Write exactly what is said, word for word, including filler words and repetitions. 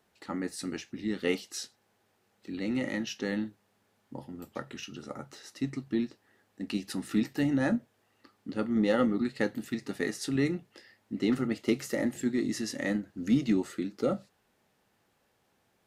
Ich kann mir jetzt zum Beispiel hier rechts die Länge einstellen. Machen wir praktisch so das Art das Titelbild. Dann gehe ich zum Filter hinein und habe mehrere Möglichkeiten, Filter festzulegen. In dem Fall, wenn ich Texte einfüge, ist es ein Videofilter.